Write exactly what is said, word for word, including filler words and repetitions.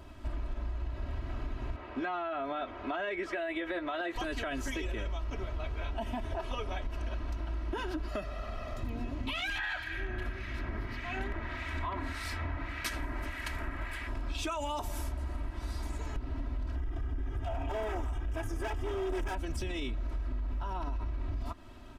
No, my, my leg is gonna give in. My leg's gonna try and stick it. I would went like that. I was like. um. Show off! Oh, that's exactly what happened to me. Ah.